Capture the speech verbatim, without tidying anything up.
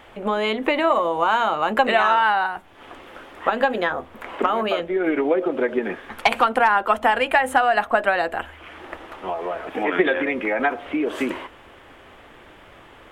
model, pero va, va encaminado. Va, va encaminado. Vamos bien. ¿El partido de Uruguay contra quién es? Es contra Costa Rica el sábado a las cuatro de la tarde. No, bueno, ese lo tienen que ganar sí o sí.